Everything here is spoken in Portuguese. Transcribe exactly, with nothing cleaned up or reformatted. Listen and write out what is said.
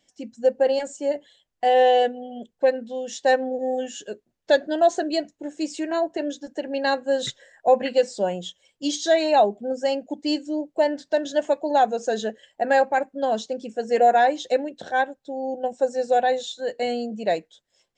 tipo de aparência um, quando estamos... Portanto, no nosso ambiente profissional temos determinadas obrigações. Isto já é algo que nos é incutido quando estamos na faculdade, ou seja, a maior parte de nós tem que ir fazer orais, é muito raro tu não fazeres orais em direito.